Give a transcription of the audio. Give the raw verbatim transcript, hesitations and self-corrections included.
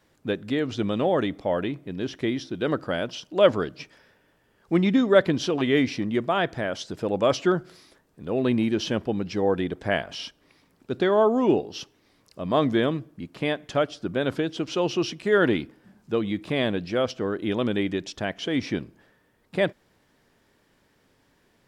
that gives the minority party, in this case the Democrats, leverage. When you do reconciliation, you bypass the filibuster and only need a simple majority to pass. But there are rules. Among them, you can't touch the benefits of Social Security, though you can adjust or eliminate its taxation. Can't